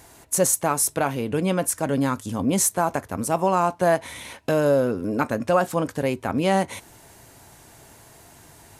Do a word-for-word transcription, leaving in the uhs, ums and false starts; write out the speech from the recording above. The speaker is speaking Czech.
cesta z Prahy do Německa, do nějakého města, tak tam zavoláte na ten telefon, který tam je.